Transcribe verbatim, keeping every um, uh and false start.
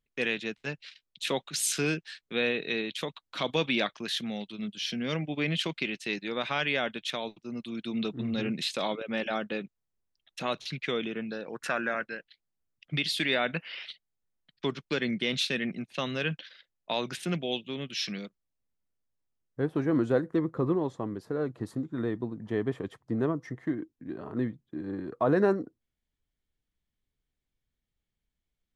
derecede çok sığ ve e, çok kaba bir yaklaşım olduğunu düşünüyorum. Bu beni çok irite ediyor ve her yerde çaldığını duyduğumda Hı hı. bunların işte A V M'lerde, tatil köylerinde, otellerde, bir sürü yerde çocukların, gençlerin, insanların algısını bozduğunu düşünüyorum. Evet hocam, özellikle bir kadın olsam mesela kesinlikle Label C beş açıp dinlemem. Çünkü yani e, alenen